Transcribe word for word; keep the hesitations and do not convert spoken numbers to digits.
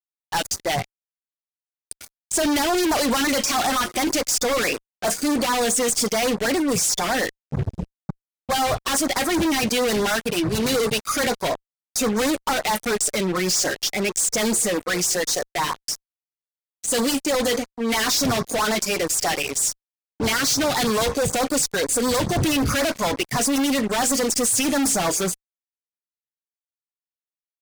of today. So knowing that we wanted to tell an authentic story of who Dallas is today, where did we start? Well, as with everything I do in marketing, we knew it would be critical to root our efforts in research, and extensive research at that. So we fielded national quantitative studies, national and local focus groups, and local being critical because we needed residents to see themselves as